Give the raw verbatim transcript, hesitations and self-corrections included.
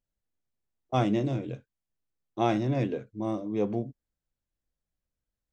Aynen öyle. Aynen öyle. Ma ya bu